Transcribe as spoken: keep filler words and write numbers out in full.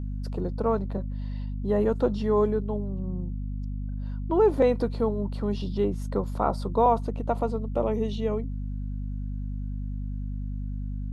música eletrônica. E aí eu tô de olho num, num evento que, um, que uns D Js que eu faço gostam, que tá fazendo pela região